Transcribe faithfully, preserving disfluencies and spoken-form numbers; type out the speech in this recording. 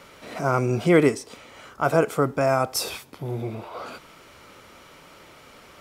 Um, here it is. I've had it for about ooh,